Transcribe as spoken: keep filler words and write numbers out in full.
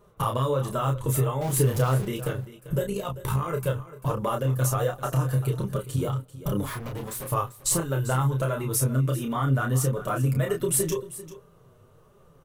आबा व अजदाद को फिरौन से निजात देकर, दरिया फाड़ कर और बादल का साया अता करके तुम पर किया। और मोहम्मद मुस्तफ़ा सल्लल्लाहु अलैहि वसल्लम पर ईमान लाने से मुतालिक मैंने तुमसे जो